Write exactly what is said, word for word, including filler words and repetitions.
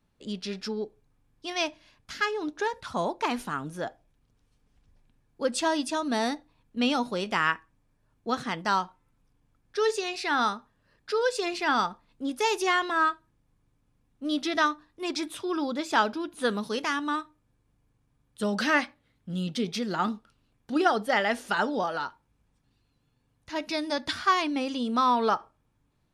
一只猪，因为它用砖头盖房子。我敲一敲门，没有回答。我喊道：猪先生，猪先生，你在家吗？你知道那只粗鲁的小猪怎么回答吗？走开，你这只狼，不要再来烦我了。他真的太没礼貌了。